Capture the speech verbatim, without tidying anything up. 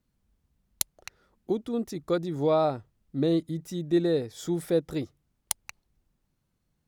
Utun ti Côte d'Ivoire, mei iti délai sous-fêterie.